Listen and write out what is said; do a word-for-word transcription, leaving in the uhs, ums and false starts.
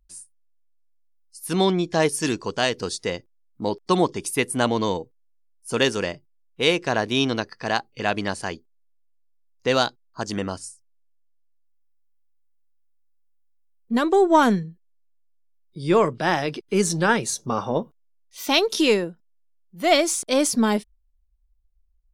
質問に対する答えとして、最も適切なものを、それぞれ A から D の中から選びなさい。では、始めます。Number one. Your bag is nice, Maho. Thank you. This is my